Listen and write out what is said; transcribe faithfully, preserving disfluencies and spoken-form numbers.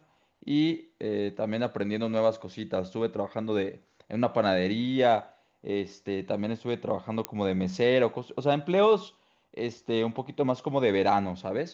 y eh, también aprendiendo nuevas cositas. Estuve trabajando de, en una panadería, este, también estuve trabajando como de mesero, cos- o sea, empleos este, un poquito más como de verano, ¿sabes?